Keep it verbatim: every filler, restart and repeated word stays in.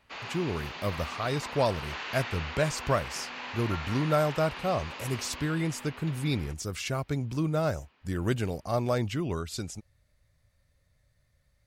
Jewelry of the highest quality at the best price. Go to Blue Nile dot com and experience the convenience of shopping Blue Nile, the original online jeweler since